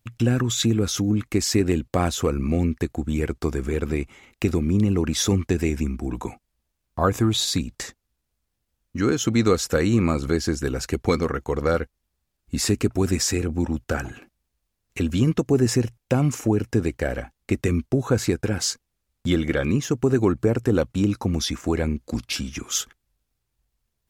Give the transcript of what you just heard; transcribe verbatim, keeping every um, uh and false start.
claro cielo azul que cede el paso al monte cubierto de verde que domina el horizonte de Edimburgo. Arthur's Seat. Yo he subido hasta ahí más veces de las que puedo recordar, y sé que puede ser brutal. El viento puede ser tan fuerte de cara que te empuja hacia atrás, y el granizo puede golpearte la piel como si fueran cuchillos.